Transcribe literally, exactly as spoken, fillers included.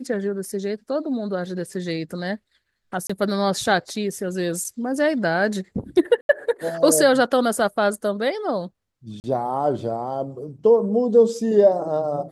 gente agiu desse jeito, todo mundo age desse jeito, né? Assim, fazendo uma chatice às vezes. Mas é a idade. Os seus já estão nessa fase também, não? Já, já. To- Mudam-se a- a-